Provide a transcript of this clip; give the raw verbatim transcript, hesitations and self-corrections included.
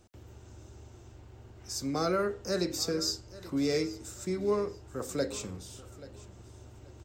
Smaller ellipses create fewer reflections.